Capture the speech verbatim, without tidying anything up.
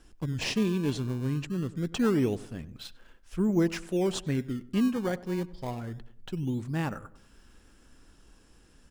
A machine is an arrangement of material things through which force may be indirectly applied to move matter.